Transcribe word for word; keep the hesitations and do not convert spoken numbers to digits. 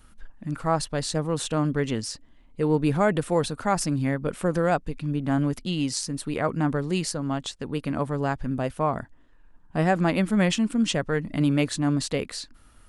and crossed by several stone bridges. It will be hard to force a crossing here, but further up it can be done with ease, since we outnumber Lee so much that we can overlap him by far. I have my information from Shepard, and he makes no mistakes.